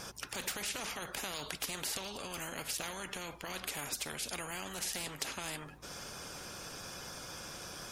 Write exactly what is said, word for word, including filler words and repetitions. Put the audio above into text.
Patricia Harpel became sole owner of Sourdough Broadcasters at around the same time.